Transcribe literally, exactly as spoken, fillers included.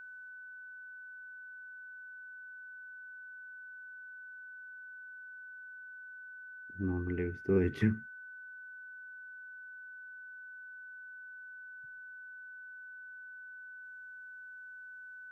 No, no le he visto, de hecho.